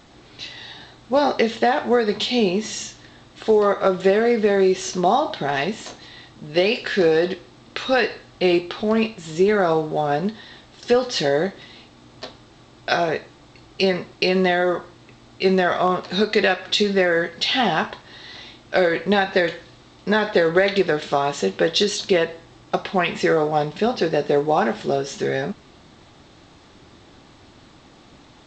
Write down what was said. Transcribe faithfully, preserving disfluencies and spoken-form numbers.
Well, if that were the case, for a very, very small price, they could put a zero point zero one filter uh, in in their in their own, hook it up to their tap, or not their not their regular faucet, but just get a zero point zero one filter that their water flows through.